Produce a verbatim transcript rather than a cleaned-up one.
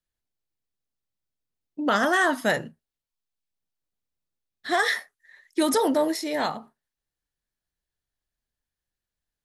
麻辣粉，哈，有这种东西哦？